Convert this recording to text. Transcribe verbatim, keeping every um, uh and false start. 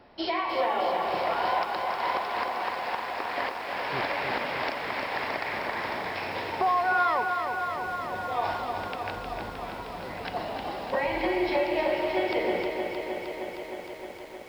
Shotwell. Ball out. Brandon Jacob Tinton.